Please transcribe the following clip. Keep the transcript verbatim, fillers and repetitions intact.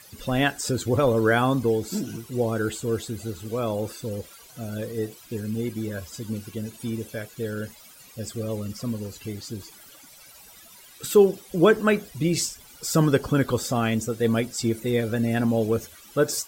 plants as well around those mm-hmm. water sources as well. So uh, it, there may be a significant feed effect there as well in some of those cases. So what might be some of the clinical signs that they might see if they have an animal with, let's